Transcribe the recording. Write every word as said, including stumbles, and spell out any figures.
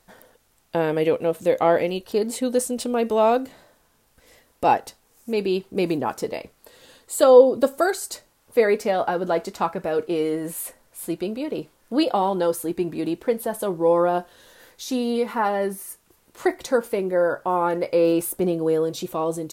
Um, I don't know if there are any kids who listen to my blog, but maybe, maybe not today. So the first fairy tale I would like to talk about is Sleeping Beauty. We all know Sleeping Beauty, Princess Aurora. She has pricked her finger on a spinning wheel and she falls into